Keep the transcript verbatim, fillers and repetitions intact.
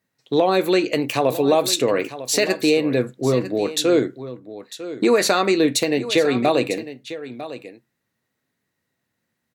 lively and colourful love story set at the end of World War Two. U S Army Lieutenant Jerry Mulligan